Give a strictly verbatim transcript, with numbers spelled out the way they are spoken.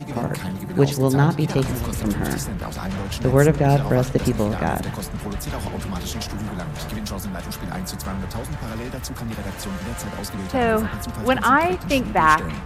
heart, which will not be taken from her. The word of God for us, the people of God. So, when I think back